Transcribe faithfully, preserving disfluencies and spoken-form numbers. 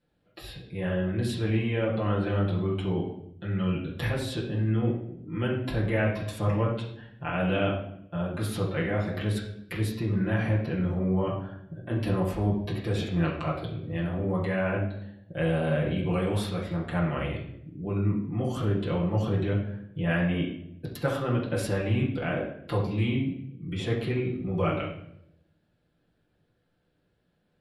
يعني بالنسبة لي طبعا زي ما انت قلتوا انه تحس انه ما انت قاعد تتفرج على آه، قصة أغاثا كريس- كريستي من ناحية انه هو انت المفروض تكتشف من القاتل، يعني هو قاعد آه، يبغى يوصلك لمكان معين، والمخرج او المخرجة يعني استخدمت اساليب ع- تضليل بشكل مبالغ.